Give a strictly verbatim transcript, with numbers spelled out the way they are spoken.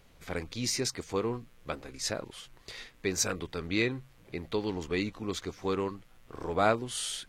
franquicias que fueron vandalizados, pensando también en todos los vehículos que fueron robados